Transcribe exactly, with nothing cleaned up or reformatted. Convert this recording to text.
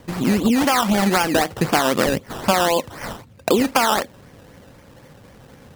you, you need all hands on deck to celebrate. So we thought